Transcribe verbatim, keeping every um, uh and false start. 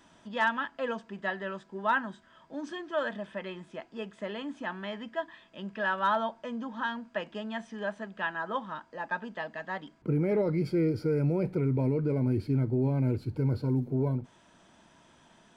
llama el Hospital de los Cubanos, un centro de referencia y excelencia médica enclavado en Duján, pequeña ciudad cercana a Doha, la capital catarí. Primero, aquí se, se demuestra el valor de la medicina cubana, del sistema de salud cubano.